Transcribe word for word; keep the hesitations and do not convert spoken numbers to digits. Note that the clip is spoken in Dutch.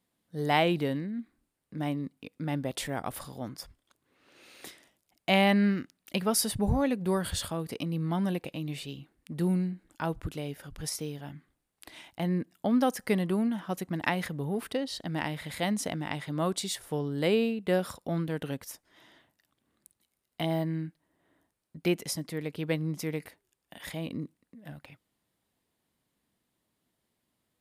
Leiden mijn, mijn bachelor afgerond. En ik was dus behoorlijk doorgeschoten in die mannelijke energie. Doen, output leveren, presteren. En om dat te kunnen doen, had ik mijn eigen behoeftes en mijn eigen grenzen en mijn eigen emoties volledig onderdrukt. En dit is natuurlijk, hier ben ik natuurlijk geen... Oké. Okay.